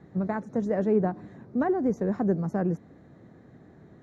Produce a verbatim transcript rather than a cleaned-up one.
مبيعات التجزئة جيدة، ما الذي سيحدد مسار